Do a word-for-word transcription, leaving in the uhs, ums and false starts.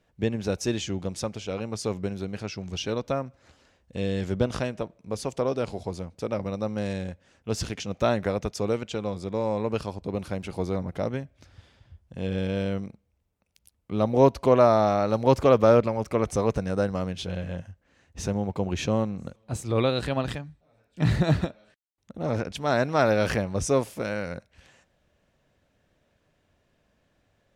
בין אם זה אצילי שהוא גם שם את השערים בסוף, בין אם זה מיכה שהוא מבשל אותם, ובן חיים, בסוף אתה לא יודע איך הוא חוזר. בסדר, הבן אדם לא שיחק שנתיים, קרא את הצולבת שלו, זה לא, לא בהכרח אותו בן חיים שחוזר למכבי. למרות כל ה, למרות כל הבעיות, למרות כל הצרות, אני עדיין מאמין שיסיימו מקום ראשון. אז לא לרחם עליכם? תשמע, אין מה לרחם. בסוף...